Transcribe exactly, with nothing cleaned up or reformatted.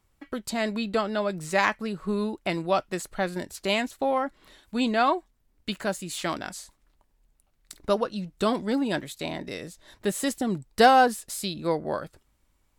Pretend we don't know exactly who and what this president stands for. We know because he's shown us. But what you don't really understand is the system does see your worth.